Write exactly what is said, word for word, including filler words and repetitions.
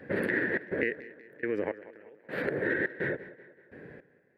It, it was a hard one.